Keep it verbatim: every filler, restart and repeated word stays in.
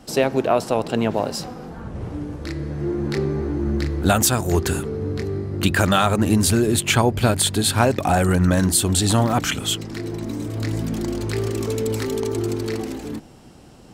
sehr gut ausdauertrainierbar ist. Lanzarote. Die Kanareninsel ist Schauplatz des Halb-Ironman zum Saisonabschluss.